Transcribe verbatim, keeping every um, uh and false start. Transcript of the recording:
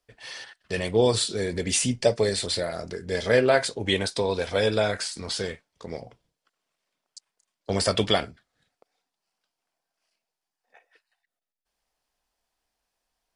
de negocio, de, de visita, pues, o sea, de, de relax, o vienes todo de relax, no sé, cómo, cómo está tu plan.